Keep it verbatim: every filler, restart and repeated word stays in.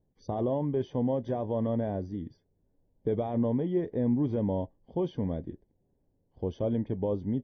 سلام به شما جوانان عزیز. به برنامه امروز ما خوش اومدید. خوشحالیم که باز می